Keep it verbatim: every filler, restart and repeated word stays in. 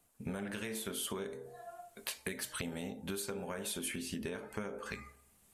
Malgré ce souhait exprimé, deux samouraïs se suicidèrent peu après.